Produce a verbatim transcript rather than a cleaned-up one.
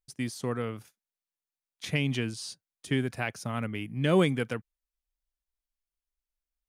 these sort of changes to the taxonomy, knowing that they're